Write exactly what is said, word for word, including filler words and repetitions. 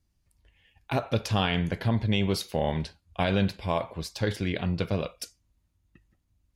At the time the company was formed, Island Park was totally undeveloped.